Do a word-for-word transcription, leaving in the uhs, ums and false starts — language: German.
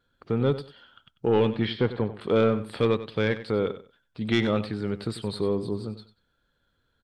gegründet. Und die Stiftung äh, fördert Projekte, die gegen Antisemitismus oder so sind.